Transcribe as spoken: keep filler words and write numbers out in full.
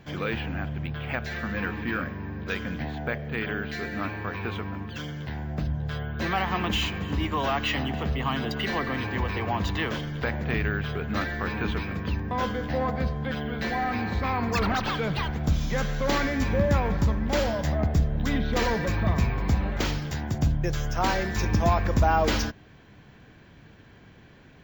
population have to be kept from interfering. They can be spectators, but not participants. No matter how much legal action you put behind this, people are going to do what they want to do. Spectators, but not participants. Well, before this victory is won, some will have to get thrown in jail some more, but we shall overcome. It's time to talk about